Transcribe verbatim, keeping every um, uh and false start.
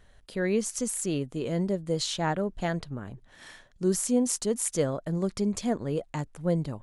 Curious to see the end of this shadow pantomime, Lucien stood still and looked intently at the window.